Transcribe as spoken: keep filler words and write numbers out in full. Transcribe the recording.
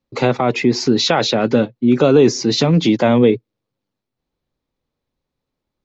开发区是下辖的一个类似乡级单位。